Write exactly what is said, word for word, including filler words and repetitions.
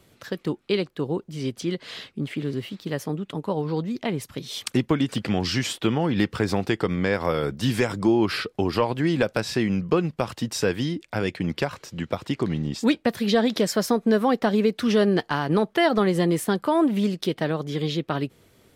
tréteaux électoraux, disait-il. Une philosophie qu'il a sans doute encore aujourd'hui à l'esprit. Et politiquement, justement, il est présenté comme maire d'hiver gauche aujourd'hui. Il a passé une bonne partie de sa vie avec une carte du Parti communiste. Oui, Patrick Jarry, qui a soixante-neuf ans, est arrivé tout jeune à Nanterre dans les années cinquante, ville qui est alors dirigée par les